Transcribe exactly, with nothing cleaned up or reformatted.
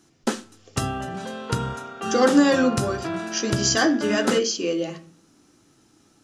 Черная любовь, шестьдесят девятая серия.